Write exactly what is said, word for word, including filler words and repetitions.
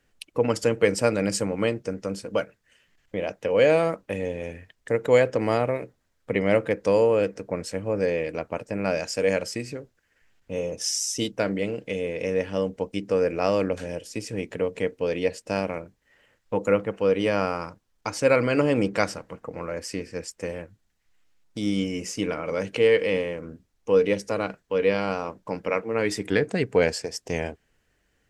cómo estoy pensando en ese momento. Entonces, bueno, mira, te voy a, eh, creo que voy a tomar primero que todo de tu consejo de la parte en la de hacer ejercicio. Eh, sí, también eh, he dejado un poquito de lado los ejercicios y creo que podría estar, o creo que podría hacer al menos en mi casa, pues como lo decís, este, y sí, la verdad es que eh, podría estar, a- podría comprarme una bicicleta y pues, este,